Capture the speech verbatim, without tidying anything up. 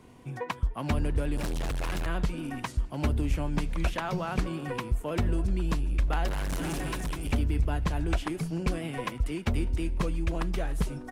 I'm on a dolly for cannabis. I'm on to show make you shower me. Follow me, balance me. She be batalo she fun. Take, take, take, call you one jassy.